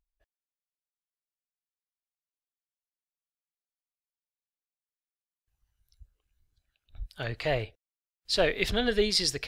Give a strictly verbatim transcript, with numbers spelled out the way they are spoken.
Okay, so if none of these is the